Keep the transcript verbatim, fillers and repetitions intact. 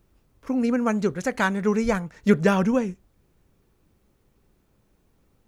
พรุ่งนี้เป็นวันหยุดราชการนะรู้หรือยังหยุดยาวด้วย